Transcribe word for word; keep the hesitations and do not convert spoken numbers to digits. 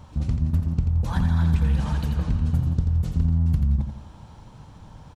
one hundred audio.